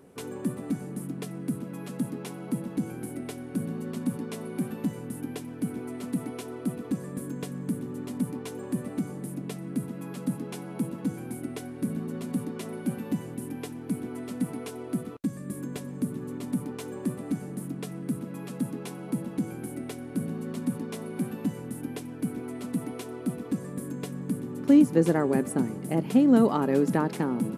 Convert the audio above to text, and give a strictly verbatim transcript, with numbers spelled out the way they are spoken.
Please visit our website at halo autos dot com.